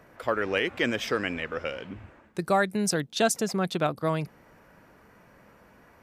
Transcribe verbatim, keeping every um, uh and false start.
Carter Lake in the Sherman neighborhood. The gardens are just as much about growing